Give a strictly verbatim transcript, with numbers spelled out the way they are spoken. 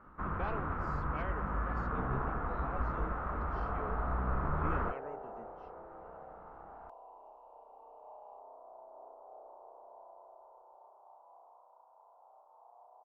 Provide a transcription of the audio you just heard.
Battle inspired a fresco in the Palazzo Vecchio of Leonardo da Vinci.